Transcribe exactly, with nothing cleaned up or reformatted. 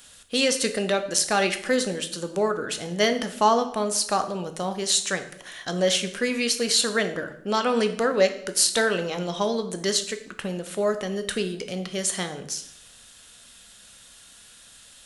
He is to conduct the Scottish prisoners to the borders, and then to fall upon Scotland with all his strength, unless you previously surrender, not only Berwick, but Stirling and the whole of the district between the Forth and the Tweed into his hands.